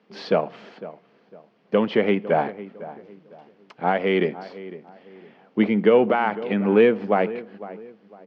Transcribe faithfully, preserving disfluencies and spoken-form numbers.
self. Don't you hate that? I hate it. We can go back and live like